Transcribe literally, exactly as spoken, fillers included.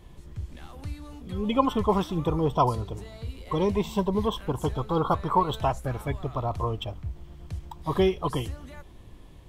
Digamos que el cofre intermedio está bueno también. cuarenta y sesenta minutos, perfecto. Todo el Happy Hour está perfecto para aprovechar. Ok, ok.